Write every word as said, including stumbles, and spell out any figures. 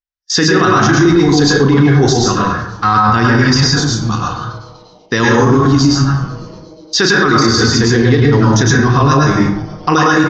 Seděla na židli kousek od jeho postele a tajemně se zpívala. Teodor Jiznal. Setkali se sice jen jednou před mnoha lety, ale i